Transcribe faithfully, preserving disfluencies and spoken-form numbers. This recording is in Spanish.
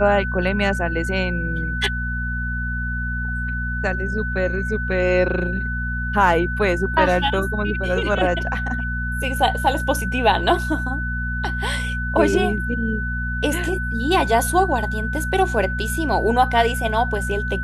de alcoholemia sales en... Sales súper, súper high, pues, súper Ajá, alto, como si fueras sí. borracha. Sí, sa- sales positiva, ¿no? Oye, Sí, sí. es que sí, allá su aguardiente es pero fuertísimo. Uno acá dice, no, pues sí, el